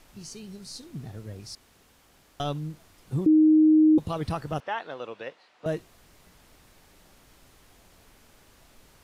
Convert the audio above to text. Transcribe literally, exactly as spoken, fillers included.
Be seeing him soon at a race. Um, who we'll probably talk about that in a little bit, but